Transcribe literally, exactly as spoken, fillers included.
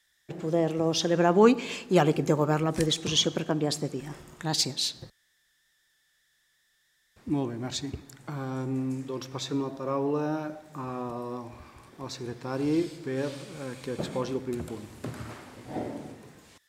poder-lo celebrar avui i a l'equip de govern la predisposició per canviar aquest dia. Gràcies. Molt bé, merci. Doncs passem la paraula al secretari perquè exposi el primer punt.